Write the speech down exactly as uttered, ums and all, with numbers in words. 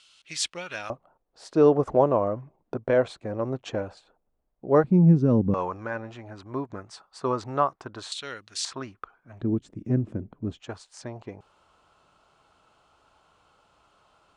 He spread out, still with one arm, the bearskin on the chest, working his elbow and managing his movements so as not to disturb the sleep into which the infant was just sinking.